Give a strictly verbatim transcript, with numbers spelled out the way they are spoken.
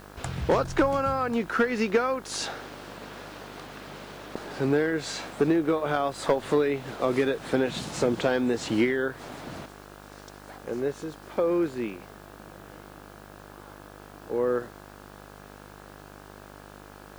What's going on, you crazy goats? And there's the new goat house. Hopefully I'll get it finished sometime this year. And this is Posey, or